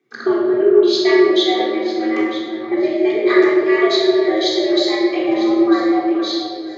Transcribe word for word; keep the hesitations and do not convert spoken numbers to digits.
کارکنان بیشتر مشارکت کنند و بهترین عملکردشان را داشته باشند اگر ما معلم باشیم.